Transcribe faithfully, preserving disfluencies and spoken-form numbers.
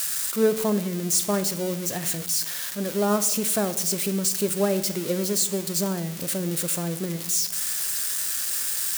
grew upon him in spite of all his efforts, and at last he felt as if he must give way to the irresistible desire, if only for five minutes.